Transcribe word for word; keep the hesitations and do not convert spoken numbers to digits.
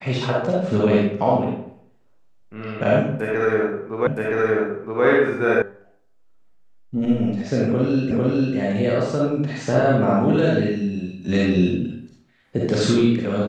بحيث حتى في دبي عمري. امم فاهم. ده كده كده دبي ده كده كده دبي بالذات. امم تحس ان كل كل يعني هي اصلا تحسها معموله لل لل للتسويق.